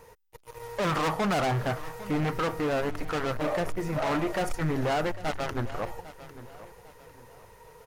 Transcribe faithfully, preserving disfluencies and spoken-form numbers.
El rojo naranja tiene propiedades psicológicas y simbólicas similares a las del rojo.